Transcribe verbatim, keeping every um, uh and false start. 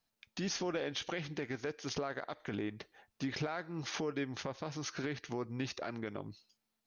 Dies wurde entsprechend der Gesetzeslage abgelehnt, die Klagen vor dem Verfassungsgericht wurden nicht angenommen.